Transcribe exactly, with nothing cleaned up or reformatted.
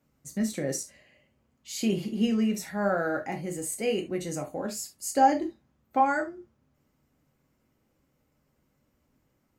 his mistress, she he leaves her at his estate, which is a horse stud farm.